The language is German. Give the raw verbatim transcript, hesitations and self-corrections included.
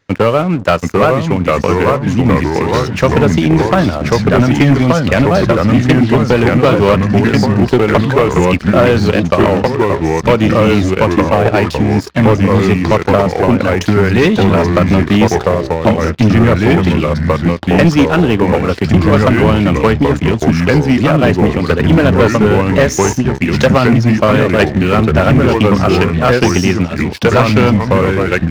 Und Hörer, das und war die schon die Folge siebenundsiebzig. Ich hoffe, dass sie Ihnen gefallen hat. Ich hoffe, dann empfehlen Sie uns gerne weiter. Dann empfehlen Sie uns überall dort, wo es gute Podcasts gibt. Also etwa auf Spotify, Spotify, iTunes, Amazon Music, Podcast und natürlich, last but not least, auf ingenieur punkt de. Wenn Sie Anregungen oder Kritik äußern wollen, dann freue ich mich auf Ihre Zuschriften. Sie erreichen mich unter der E-Mail-Adresse s, Stefan in diesem Fall, daran gelesen, also Sasche,